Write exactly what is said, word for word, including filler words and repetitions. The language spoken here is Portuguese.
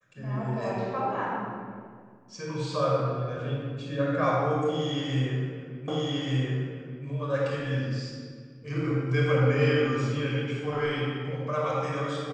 Não pode Porque faltar. você não sabe, menina, a gente acabou que, que numa daqueles eu- eu- devaneios, assim, a gente foi comprar material